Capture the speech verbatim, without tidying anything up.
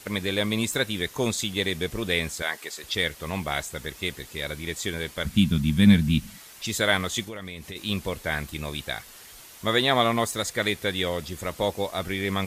delle amministrative consiglierebbe prudenza, anche se certo non basta, perché perché alla direzione del partito di venerdì ci saranno sicuramente importanti novità. Ma veniamo alla nostra scaletta di oggi, fra poco apriremo